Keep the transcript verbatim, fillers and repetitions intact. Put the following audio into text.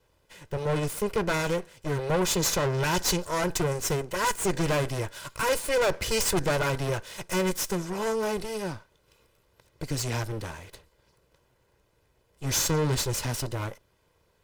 The more you think about it, your emotions start latching onto it and saying, that's a good idea. I feel at peace with that idea. And it's the wrong idea because you haven't died. Your soulishness has to die.